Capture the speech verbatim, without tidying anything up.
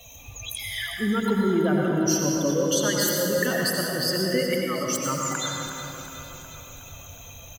Una comunidad ruso-ortodoxa histórica está presente en Aosta.